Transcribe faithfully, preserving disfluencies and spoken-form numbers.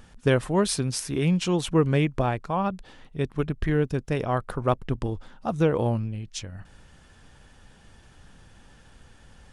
Therefore, since the angels were made by God, it would appear that they are corruptible of their own nature.